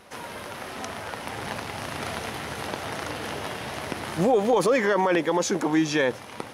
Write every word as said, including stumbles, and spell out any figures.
Во, во, смотри, какая маленькая машинка выезжает.